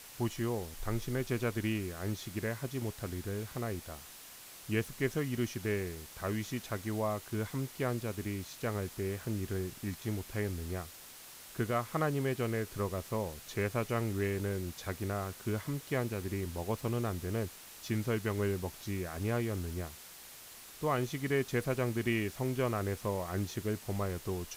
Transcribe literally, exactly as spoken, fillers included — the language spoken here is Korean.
보시오, 당신의 제자들이 안식일에 하지 못할 일을 하나이다. 예수께서 이르시되 다윗이 자기와 그 함께한 자들이 시장할 때에 한 일을 읽지 못하였느냐? 그가 하나님의 전에 들어가서 제사장 외에는 자기나 그 함께한 자들이 먹어서는 안 되는 진설병을 먹지 아니하였느냐? 또 안식일에 제사장들이 성전 안에서 안식을 범하여도